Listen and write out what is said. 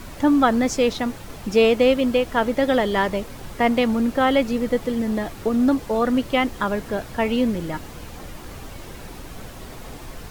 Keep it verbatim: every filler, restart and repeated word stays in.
യുദ്ധം വന്ന ശേഷം ജയദേവിൻ്റെ കവിതകളല്ലാതെ തൻ്റെ മുൻകാല ജീവിതത്തിൽ നിന്ന് ഒന്നും ഓർമ്മിക്കാൻ അവൾക്ക് കഴിയുന്നില്ല.